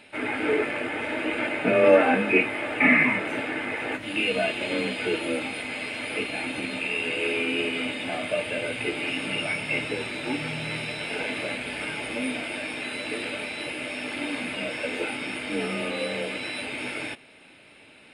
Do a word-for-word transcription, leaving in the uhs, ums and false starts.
Oh, anjing. Gila kalau ke kita ini apa cara ini langkah itu.